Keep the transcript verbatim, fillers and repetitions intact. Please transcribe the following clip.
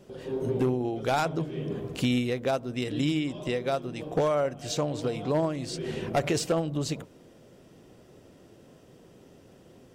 do gado, que é gado de elite, é gado de corte, são os leilões, a questão dos